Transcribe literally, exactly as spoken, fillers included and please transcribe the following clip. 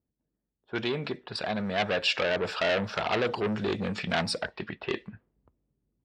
Zudem gibt es eine Mehrwertsteuerbefreiung für alle grundlegenden Finanzaktivitäten.